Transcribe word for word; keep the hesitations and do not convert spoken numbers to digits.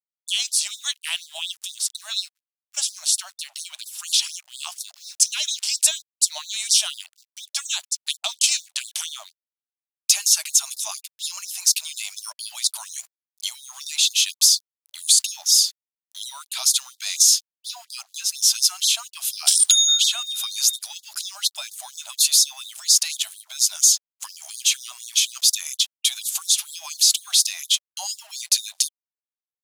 Day two again, while you being squirrely. Just want to start tapping you with a free giant waffle. Tonight you pizza, tomorrow you giant. Be direct at L Q dot com. Ten seconds on the clock. How many things can you name that are always growing? Your relationships, your skills, your customer base. How about businesses on Shopify? Shopify is the global commerce platform that helps you sell at every stage of your business. From your online shop stage to the first real life store stage, all the way to the